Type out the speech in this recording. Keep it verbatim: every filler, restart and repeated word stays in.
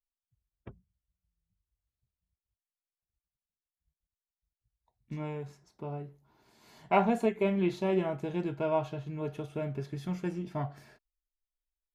Ouais, c'est pareil. Après, c'est quand même les chats, il y a l'intérêt de ne pas avoir cherché une voiture soi-même, parce que si on choisit, enfin,